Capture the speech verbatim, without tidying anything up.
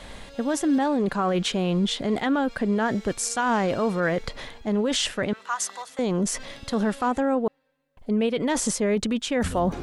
It was a melancholy change, and Emma could not but sigh over it, and wish for impossible things, till her father awoke and made it necessary to be cheerful.